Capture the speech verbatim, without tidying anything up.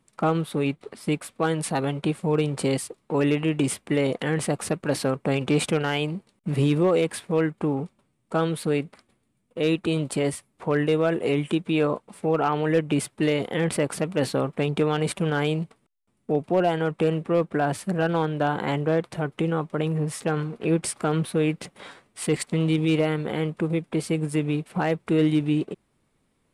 Comes with six point seven four inches O L E D display and success ratio twenty to nine. Vivo X Fold two comes with eight inches foldable L T P O four AMOLED display and success ratio twenty-one to nine. Oppo Reno ten Pro Plus run on the Android thirteen operating system. It comes with sixteen G B RAM and two fifty-six G B five twelve G B